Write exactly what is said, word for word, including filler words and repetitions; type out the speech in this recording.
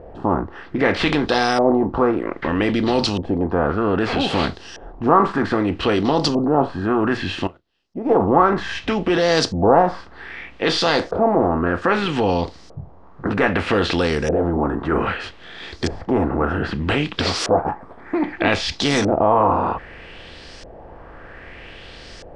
Fun. You got chicken thigh on your plate, or maybe multiple chicken thighs. Oh, this is fun. Drumsticks on your plate, multiple drumsticks. Oh, this is fun. You get one stupid ass breast. It's like, come on, man. First of all, you got the first layer that everyone enjoys. The skin, whether it's baked or fried. That skin, oh.